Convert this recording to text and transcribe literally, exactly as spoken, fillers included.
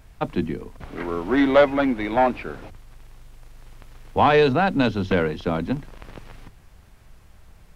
interrupted you? We were re-leveling the launcher. Why is that necessary, Sergeant?